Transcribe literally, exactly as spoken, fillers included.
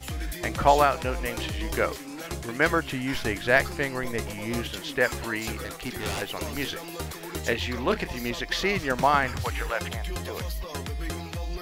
and call out note names as you go. Remember to use the exact fingering that you used in step three and keep your eyes on the music. As you look at the music, see in your mind what your left hand is doing.